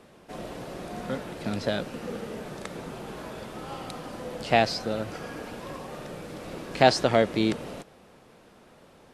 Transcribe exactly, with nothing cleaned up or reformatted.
Untap. Cast the cast the Heartbeat.